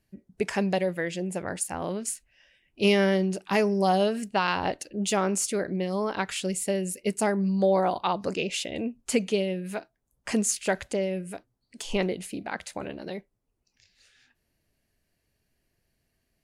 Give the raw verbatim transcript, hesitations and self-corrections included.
become better versions of ourselves. And I love that John Stuart Mill actually says it's our moral obligation to give constructive, candid feedback to one another.